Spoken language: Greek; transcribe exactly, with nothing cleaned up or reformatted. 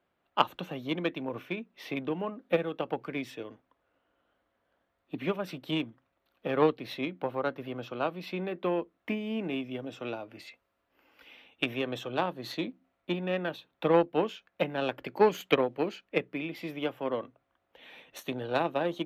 Αυτό θα γίνει με τη μορφή σύντομων ερωταποκρίσεων. Η πιο βασική ερώτηση που αφορά τη διαμεσολάβηση είναι το τι είναι η διαμεσολάβηση. Η διαμεσολάβηση είναι ένας τρόπος, εναλλακτικός τρόπος επίλυσης διαφορών. Στην Ελλάδα έχει